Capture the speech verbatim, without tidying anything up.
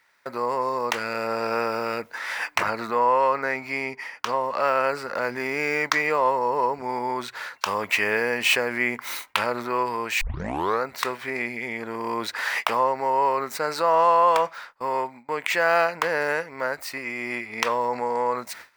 دارد مردانگی را از علی بیاموز تا که شوی مرد و شد تو پیروز یا مرتضی حبک نعمتی یا مرتضی